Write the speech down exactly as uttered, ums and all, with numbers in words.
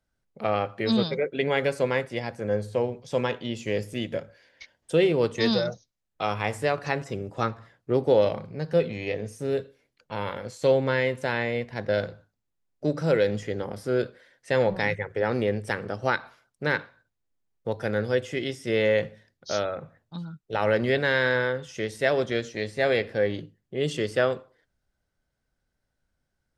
呃，比如说这嗯个另外一个售卖机，它只能售售卖医学系的，所以我觉嗯得呃还是要看情况。如果那个语言是啊、售卖在它的顾客人群哦，是像我刚才嗯讲比较年长的话，那我可能会去一些呃嗯老人院啊、学校，我觉得学校也可以，因为学校